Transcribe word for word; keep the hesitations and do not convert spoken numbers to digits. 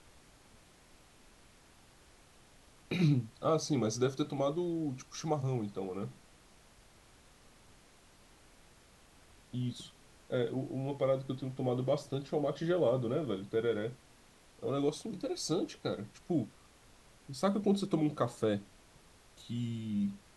Ah, sim, mas você deve ter tomado, tipo, chimarrão, então, né? Isso. É, u- uma parada que eu tenho tomado bastante é o mate gelado, né, velho? Tereré. É um negócio interessante, cara. Tipo, sabe quando você toma um café que